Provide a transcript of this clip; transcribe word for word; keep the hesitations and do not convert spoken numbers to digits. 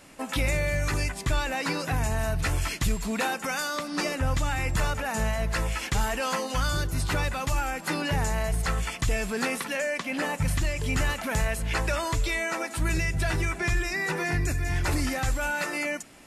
Don't care which color you have. You could have brown, yellow, white or black. I don't want this tribal war to last. Devil is lurking like a snake in the grass. Don't care which religion you believe in. We are all here.